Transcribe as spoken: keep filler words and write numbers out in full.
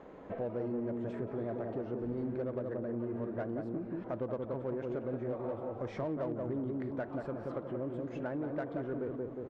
Powe inne prześwietlenia takie, żeby nie ingerować jak najmniej w organizm, a dodatkowo jeszcze będzie osiągał wynik taki satysfakcjonujący, przynajmniej taki, żeby